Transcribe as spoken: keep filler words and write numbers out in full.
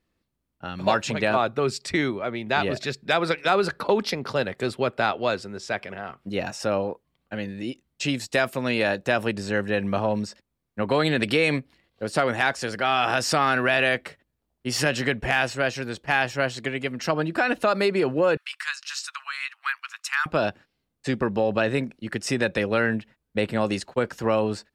um, marching oh my down. God, those two. I mean, that yeah. was just that was a that was a coaching clinic, is what that was in the second half. Yeah. So I mean, the Chiefs definitely uh, definitely deserved it. And Mahomes, you know, going into the game, I was talking with Hacks. I was like, oh, Hassan Reddick, he's such a good pass rusher. This pass rush is going to give him trouble. And you kind of thought maybe it would, because just to the way it went with the Tampa Super Bowl. But I think you could see that they learned making all these quick throws,